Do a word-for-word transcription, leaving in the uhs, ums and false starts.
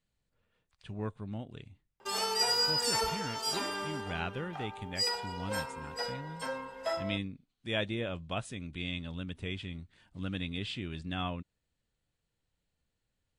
to work remotely. Well, if you're a parent, wouldn't you rather they connect to one that's not failing? I mean, the idea of busing being a limitation, a limiting issue is now